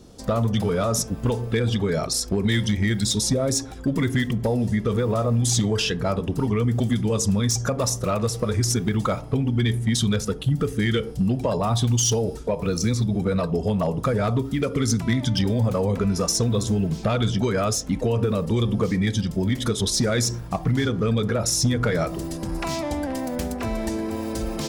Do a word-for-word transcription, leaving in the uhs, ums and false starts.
Estado de Goiás, o Protege Goiás. Por meio de redes sociais, o prefeito Paulo Vitor Avelar anunciou a chegada do programa e convidou as mães cadastradas para receber o cartão do benefício nesta quinta-feira no Palácio do Sol, com a presença do governador Ronaldo Caiado e da presidente de honra da Organização das Voluntárias de Goiás e coordenadora do Gabinete de Políticas Sociais, a primeira-dama Gracinha Caiado.